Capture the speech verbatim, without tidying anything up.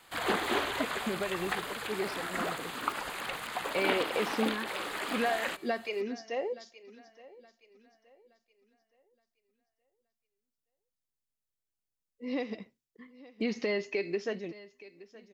Me parece súper curioso el nombre. Eh, es una... ¿La, la tienen ustedes? ¿Y ustedes qué desayunan?